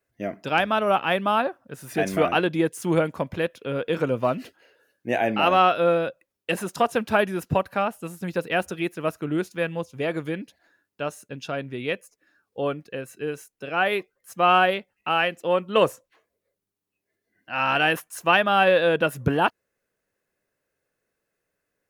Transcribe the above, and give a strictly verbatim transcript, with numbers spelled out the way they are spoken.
Ja. Dreimal oder einmal? Es ist jetzt einmal. Für alle, die jetzt zuhören, komplett äh, irrelevant. Nee, einmal. Aber äh, es ist trotzdem Teil dieses Podcasts. Das ist nämlich das erste Rätsel, was gelöst werden muss. Wer gewinnt, das entscheiden wir jetzt. Und es ist drei, zwei, eins und los. Ah, da ist zweimal äh, das Blatt.